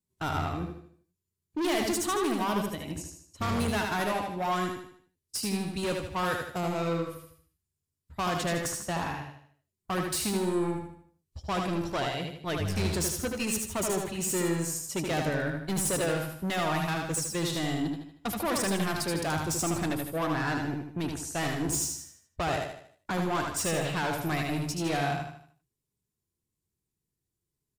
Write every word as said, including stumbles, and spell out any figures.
um, yeah, it just taught me a lot of things. It taught me that I don't want to be a part of projects that are too plug and play, like to just put these puzzle pieces together instead of, no, I have this vision. Of course, I'm going to have to adapt to some kind of format and make sense, but I want to have my idea